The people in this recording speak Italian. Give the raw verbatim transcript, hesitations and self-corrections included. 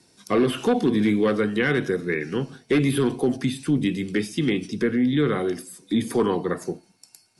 allo scopo di riguadagnare terreno, Edison compì studi ed investimenti per migliorare il, il fonografo.